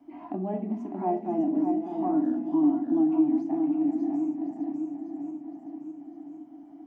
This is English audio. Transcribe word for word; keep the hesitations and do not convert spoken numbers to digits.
And what have you been surprised by that was harder on launching your second business?